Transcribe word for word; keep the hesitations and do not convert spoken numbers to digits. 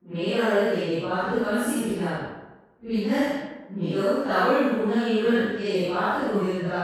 மேலாளர் என்னை பார்த்து பரிசீலித்தார். பின்னர் மிகவும் தவழ் புன்னகையுடன் என்னை பார்த்து கொண்டிருந்தார்.